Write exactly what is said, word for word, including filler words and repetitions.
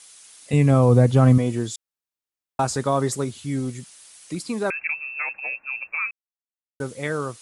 You know, that Johnny Majors classic, obviously huge. These teams have of air of